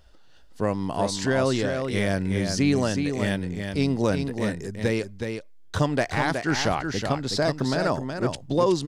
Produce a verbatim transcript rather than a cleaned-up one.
from, from Australia, Australia and, and New Zealand, Zealand and, and England. England and, and they they come to come Aftershock. To Aftershock. They come to they Sacramento, come to Sacramento, which blows